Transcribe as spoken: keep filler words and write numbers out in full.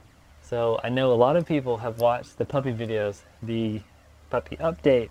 So I know a lot of people have watched the puppy videos, the puppy update,